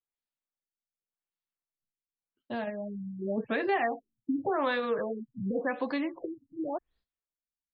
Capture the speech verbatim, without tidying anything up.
É, boa ideia. Então, eu, eu- daqui a pouco a gente.